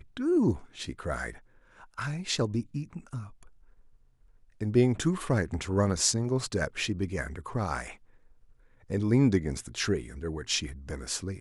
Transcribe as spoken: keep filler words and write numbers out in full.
"Do," she cried. "I shall be eaten up." And being too frightened to run a single step, she began to cry, and leaned against the tree under which she had been asleep.